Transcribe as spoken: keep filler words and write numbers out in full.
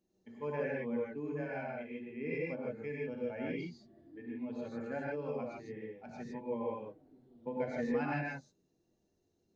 Mejora de cobertura L T E, cuatro G de todo el país. Venimos desarrollando hace, hace poco, pocas semanas